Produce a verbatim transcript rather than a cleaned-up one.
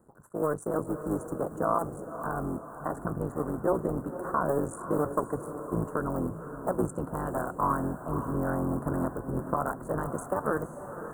for sales V Ps to get jobs um, as companies were rebuilding because they were focused internally, at least in Canada, on engineering and coming up with new products. And I discovered